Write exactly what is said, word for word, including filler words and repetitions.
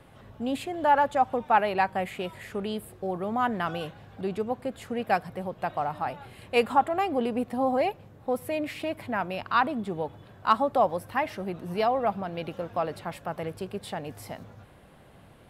নিশিন্দারা চকরপাড়া এলাকায় শেখ শরীফ ও রোমান নামে দুই যুবককে ছুরিকাঘাতে হত্যা করা হয়। এই ঘটনায় গুলিবিদ্ধ হয়ে হোসেন শেখ নামে আরেক যুবক আহত অবস্থায় শহীদ জিয়াউর রহমান মেডিকেল কলেজ হাসপাতালে চিকিৎসা নিচ্ছেন।